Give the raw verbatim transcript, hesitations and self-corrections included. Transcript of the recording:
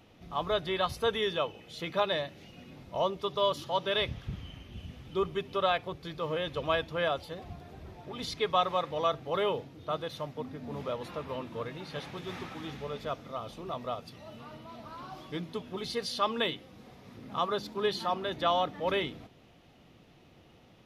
আমরা যে রাস্তা দিয়ে যাব সেখানে অন্তত শদেরেক দুর্বৃত্তরা একত্রিত হয়ে জমায়েত হয়ে আছে। পুলিশকে বারবার বলার পরেও তাদের সম্পর্কে কোনো ব্যবস্থা গ্রহণ করেনি। শেষ পর্যন্ত পুলিশ বলেছে আপনারা আসুন, আমরা আছি। কিন্তু পুলিশের সামনেই, আমরা স্কুলের সামনে যাওয়ার পরেই